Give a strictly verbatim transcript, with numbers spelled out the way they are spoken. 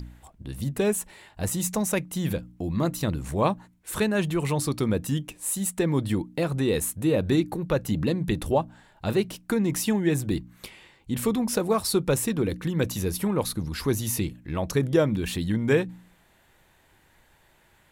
de vitesse, assistance active au maintien de voix, freinage d'urgence automatique, système audio R D S D A B compatible M P trois avec connexion U S B. Il faut donc savoir se passer de la climatisation lorsque vous choisissez l'entrée de gamme de chez Hyundai.